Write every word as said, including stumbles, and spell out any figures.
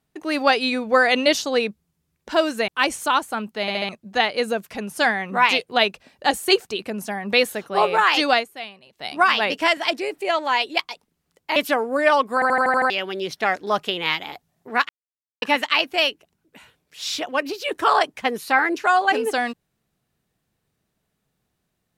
what you were initially posing. I saw something that is of concern, right? Do, like a safety concern, basically. Well, right. Do I say anything? Right, like, because I do feel like yeah, it's a real gray area when you start looking at it, right? Because I think, what did you call it? Concern trolling? Concern.